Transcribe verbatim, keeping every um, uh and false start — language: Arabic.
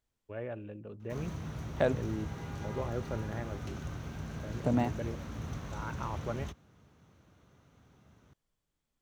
الهواية اللي اللي قدامي، حلو. الموضوع هيوصل لنهاية مسدودة، فاهم؟ تمام. بالنسبة لي ع عقلانيًا